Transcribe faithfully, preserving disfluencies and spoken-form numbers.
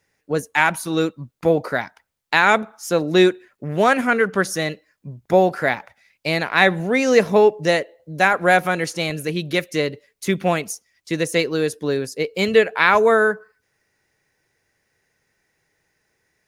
was absolute bullcrap. Absolute one hundred percent bullcrap. And I really hope that that ref understands that he gifted two points to the Saint Louis Blues. It ended our